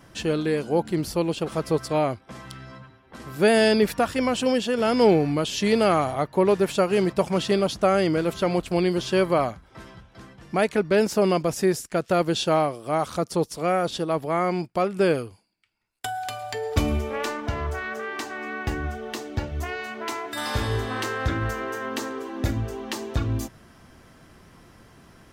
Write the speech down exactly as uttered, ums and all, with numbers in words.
של רוק עם סולו של חצוצרה. ונפתח עם משהו משלנו, משינה, הכל עוד אפשרי, מתוך משינה שתיים, אלף תשע מאות שמונים ושבע. מייקל בנסון הבסיסט כתב ושר, החצוצרה של אברהם פלדר.